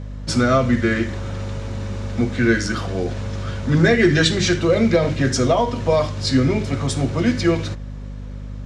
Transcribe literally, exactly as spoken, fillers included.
צנעה בידי מוקירי זכרו. מנגד, יש מי שטוען גם כי אצל לאוטרבך ציונות וקוסמופוליטיות